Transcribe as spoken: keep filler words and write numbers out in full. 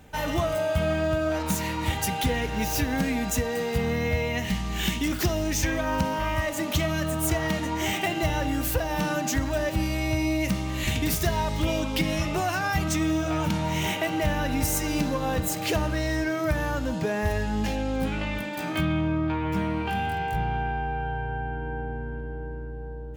Words to get you through your day. You close your eyes and count to ten, and now you found your way. You stop looking behind you, and now you see what's coming around the bend.